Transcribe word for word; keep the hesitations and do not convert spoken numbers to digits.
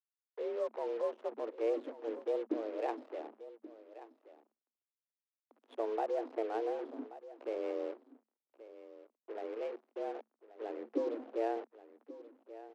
Vivo con gozo porque es un tiempo de gracia. Son varias semanas que, que la iglesia, la liturgia,